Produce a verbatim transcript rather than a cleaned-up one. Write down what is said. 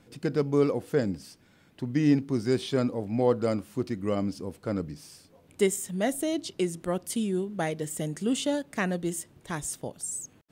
ticketable offense to be in possession of more than forty grams of cannabis. This message is brought to you by the Saint Lucia Cannabis Task Force.